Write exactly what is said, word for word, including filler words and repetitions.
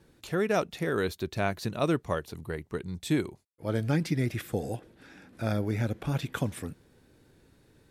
carried out terrorist attacks in other parts of Great Britain too. Well, in nineteen eighty-four, uh, we had a party conference